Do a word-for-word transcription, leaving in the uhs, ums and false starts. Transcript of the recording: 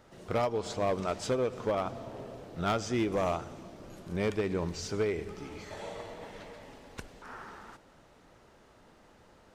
pravoslavna crkva naziva nedeljom svetih.